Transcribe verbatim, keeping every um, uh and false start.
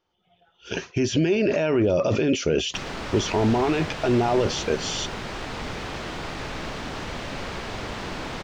His main area of interest was harmonic analysis.